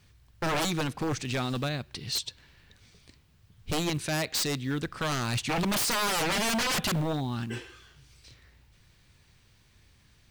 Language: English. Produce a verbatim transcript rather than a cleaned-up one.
Or even, of course, to John the Baptist. He, in fact, said, you're the Christ, you're the Messiah, you're the anointed one.